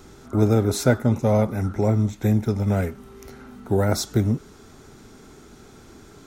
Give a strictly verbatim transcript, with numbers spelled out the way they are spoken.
without a second thought and plunged into the night, grasping